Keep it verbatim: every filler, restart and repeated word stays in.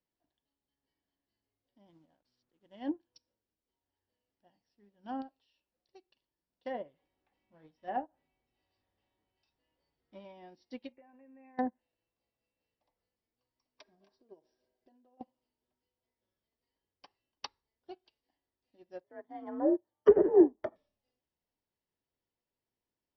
And you stick it in, back through the notch, tick. Okay, raise that, and stick it down in there. And this little spindle, click. Leave that thread hanging loose.